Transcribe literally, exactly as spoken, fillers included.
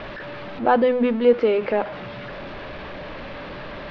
Vado in biblioteca.